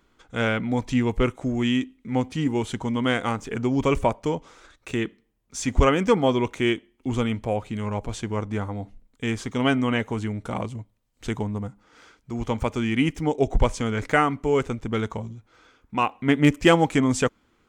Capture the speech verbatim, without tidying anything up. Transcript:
eh, motivo per cui, motivo secondo me, anzi è dovuto al fatto che sicuramente è un modulo che usano in pochi in Europa se guardiamo, e secondo me non è così un caso, secondo me, dovuto a un fatto di ritmo, occupazione del campo e tante belle cose, ma me- mettiamo che non sia